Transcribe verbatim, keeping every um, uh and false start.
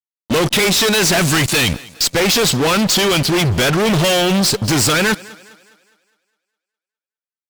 Location is everything. Spacious one, two, and three bedroom homes, designer